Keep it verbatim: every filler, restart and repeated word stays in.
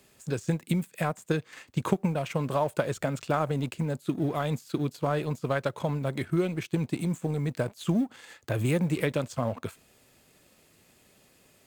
Das sind Impfärzte, die gucken da schon drauf. Da ist ganz klar, wenn die Kinder zu U eins, zu U zwei und so weiter kommen, da gehören bestimmte Impfungen mit dazu. Da werden die Eltern zwar auch gefragt,